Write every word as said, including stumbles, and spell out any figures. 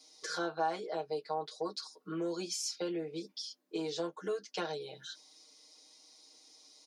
travaille avec entre autres Maurice Fellevique et Jean-Claude Carrière.